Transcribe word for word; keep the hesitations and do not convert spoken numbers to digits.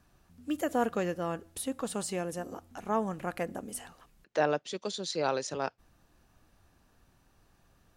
Mitä tarkoitetaan psykososiaalisella rauhan rakentamisella? Tällä psykososiaalisella